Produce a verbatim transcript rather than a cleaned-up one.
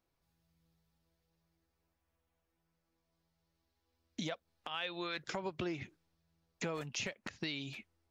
Yep, I would probably go and check the